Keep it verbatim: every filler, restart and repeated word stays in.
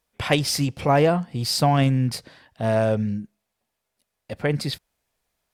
pacey player. He signed um, apprentice